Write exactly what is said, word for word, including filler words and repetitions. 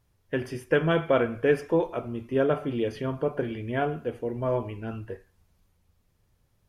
El sistema de parentesco admitía la filiación patrilineal de forma dominante.